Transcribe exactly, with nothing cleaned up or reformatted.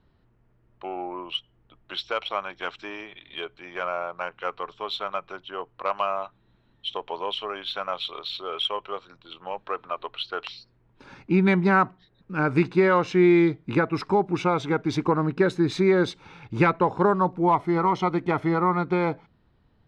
που πιστέψανε και αυτοί, γιατί για να, να κατορθώσει ένα τέτοιο πράγμα στο ποδόσφαιρο ή σε, ένα, σε, σε όποιο αθλητισμό πρέπει να το πιστέψει. Είναι μια δικαίωση για τους κόπους σας, για τις οικονομικές θυσίες, για το χρόνο που αφιερώσατε και αφιερώνετε